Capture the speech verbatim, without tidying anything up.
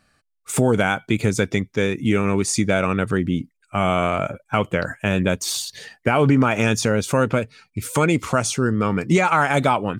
for that, because I think that you don't always see that on every beat uh, out there. And that's, that would be my answer as far as, but a funny press room moment. Yeah. All right. I got one.